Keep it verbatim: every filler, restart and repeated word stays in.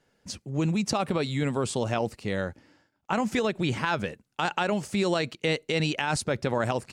When we talk about universal health care, I don't feel like we have it. I, I don't feel like a, any aspect of our health